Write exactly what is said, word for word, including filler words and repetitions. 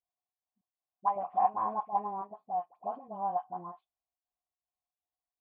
أيوه، لإن أنا فعلًا عندي في اعتقاد اللي هو لأ، ما لهاش